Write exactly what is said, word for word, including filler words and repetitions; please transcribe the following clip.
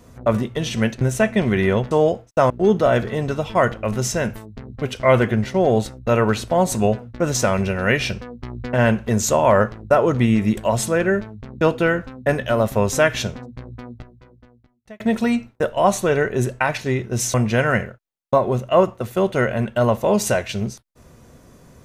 of the instrument. In the second video, Soul Sound will dive into the heart of the synth, which are the controls that are responsible for the sound generation. And in S A R, that would be the oscillator, filter, and L F O section. Technically, the oscillator is actually the sound generator, but without the filter and L F O sections,